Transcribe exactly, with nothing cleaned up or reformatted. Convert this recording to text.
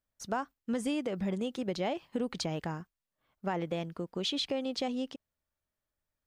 جذبہ مزید بڑھنے کی بجائے رک جائے گا۔ والدین کو کوشش کرنی چاہیے کہ